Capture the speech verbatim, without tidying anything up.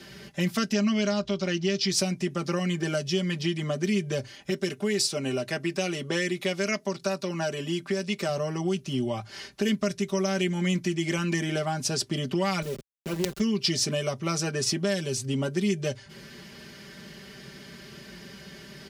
È infatti annoverato tra i dieci santi patroni della G M G di Madrid e per questo nella capitale iberica verrà portata una reliquia di Karol Wojtyła. Tre in particolare i momenti di grande rilevanza spirituale: la Via Crucis nella Plaza de Cibeles di Madrid,